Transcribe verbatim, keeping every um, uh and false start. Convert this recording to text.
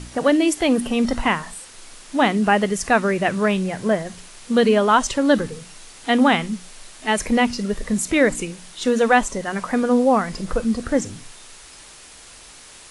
that when these things came to pass, when, by the discovery that Vrain yet lived, Lydia lost her liberty, and when, as connected with the conspiracy, she was arrested on a criminal warrant and put into prison,